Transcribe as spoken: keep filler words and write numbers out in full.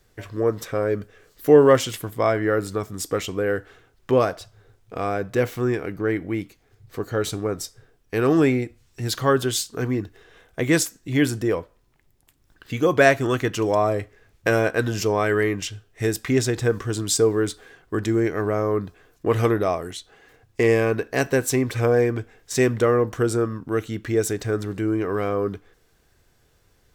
at one time. Four rushes for five yards, nothing special there. But uh, definitely a great week for Carson Wentz. And only his cards are, I mean, I guess here's the deal. If you go back and look at July, uh, end of July range, his P S A ten Prism Silvers were doing around one hundred dollars. And at that same time, Sam Darnold Prism rookie P S A tens were doing around